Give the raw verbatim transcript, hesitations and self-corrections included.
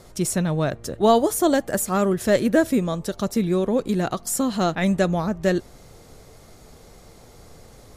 سنوات. ووصلت أسعار الفائدة في منطقة اليورو إلى أقصاها عند معدل